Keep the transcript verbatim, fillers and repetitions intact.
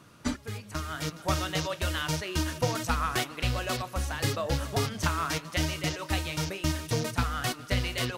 Three times, cuando nuevo yo nací. Four times, gringo loco for salvo. One time, Teddy de Luca y en B. Two times, Teddy de Luca.